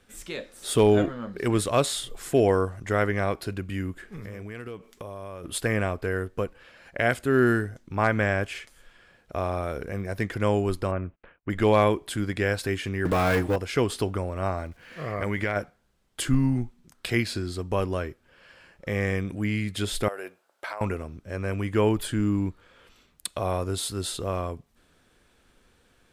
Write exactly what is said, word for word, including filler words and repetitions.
Skits. So it was us four driving out to Dubuque, mm-hmm. and we ended up uh, staying out there. But after my match, uh, and I think Kanoa was done, we go out to the gas station nearby while the show's still going on, uh-huh. and we got two cases of Bud Light, and we just started pounding them. And then we go to uh, this this uh,